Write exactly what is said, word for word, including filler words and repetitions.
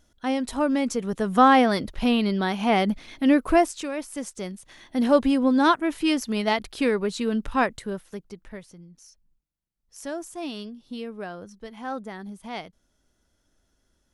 I am tormented with a violent pain in my head, and request your assistance, and hope you will not refuse me that cure which you impart to afflicted persons." So saying, he arose, but held down his head.